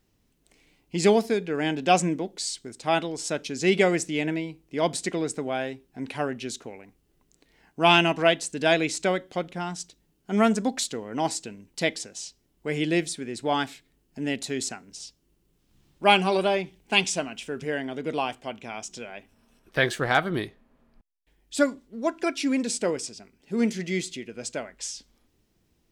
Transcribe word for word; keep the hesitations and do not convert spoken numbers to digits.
He's authored around a dozen books with titles such as Ego is the Enemy, The Obstacle is the Way, and Courage is Calling. Ryan operates the Daily Stoic podcast and runs a bookstore in Austin, Texas, where he lives with his wife and their two sons. Ryan Holiday, thanks so much for appearing on the Good Life podcast today. Thanks for having me. So, what got you into Stoicism? Who introduced you to the Stoics?